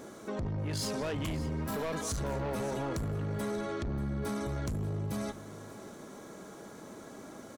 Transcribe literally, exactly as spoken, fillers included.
и своим Творцом.